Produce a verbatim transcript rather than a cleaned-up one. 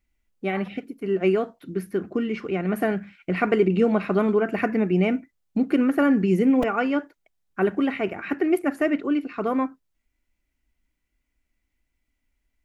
يعني حته العياط بس كل شويه، يعني مثلا الحبه اللي بيجيهم من الحضانه دولت لحد ما بينام، ممكن مثلا بيزن ويعيط على كل حاجه. حتى الميس نفسها بتقولي في الحضانه.